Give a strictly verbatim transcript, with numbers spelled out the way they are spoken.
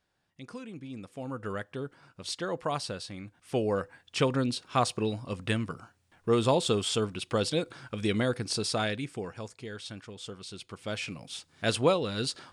including being the former director of sterile processing for Children's Hospital of Denver. Rose also served as president of the American Society for Healthcare Central Services Professionals, as well as